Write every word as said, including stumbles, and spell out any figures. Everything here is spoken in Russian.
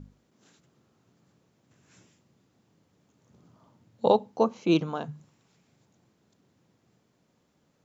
окко фильмы